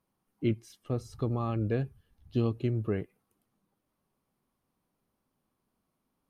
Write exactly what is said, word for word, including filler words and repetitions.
Its first commander, Joachim Bray.